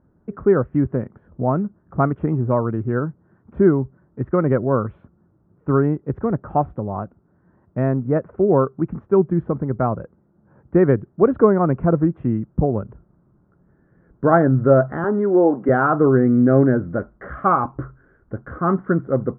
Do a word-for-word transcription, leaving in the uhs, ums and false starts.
Be clear a few things. One, climate change is already here. Two, it's going to get worse. Three, it's going to cost a lot. And yet, four, we can still do something about it. David, what is going on in Katowice, Poland? Brian, the annual gathering known as the COP, the Conference of the